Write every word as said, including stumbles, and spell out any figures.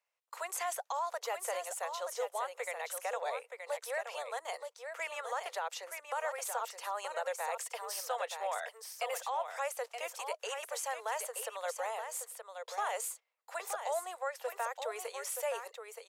Quince has all the jet-setting essentials you'll want for your next getaway, like European linen, premium luggage options, buttery soft Italian leather bags, and so much more. And is all priced at fifty to eighty percent less than similar brands. Plus, Quince only works with factories that use safe,